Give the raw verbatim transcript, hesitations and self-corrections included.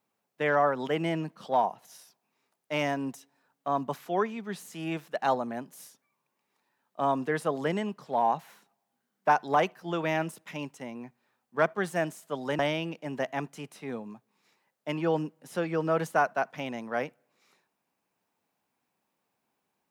there are linen cloths. And um, before you receive the elements, um, there's a linen cloth that, like Luann's painting, represents the linen laying in the empty tomb. And you'll so you'll notice that that painting, right?